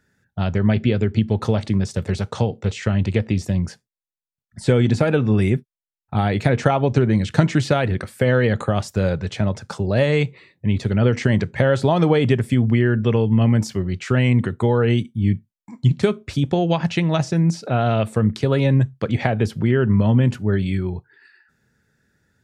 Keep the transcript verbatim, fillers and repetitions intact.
Uh, there might be other people collecting this stuff. There's a cult that's trying to get these things. So you decided to leave. Uh, you kind of traveled through the English countryside. You took a ferry across the, the channel to Calais. And you took another train to Paris. Along the way, you did a few weird little moments where we trained Grigori. You you took people watching lessons uh, from Killian, but you had this weird moment where you